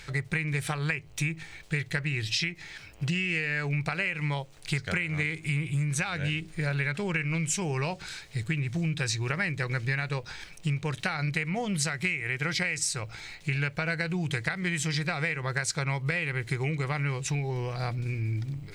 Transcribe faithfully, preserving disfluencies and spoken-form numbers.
che prende Falletti, per capirci, di eh, un Palermo che Scala, prende Inzaghi eh. allenatore, non solo, e quindi punta sicuramente a un campionato importante. Monza che retrocesso, il paracadute, cambio di società, vero, ma cascano bene perché comunque vanno su, um,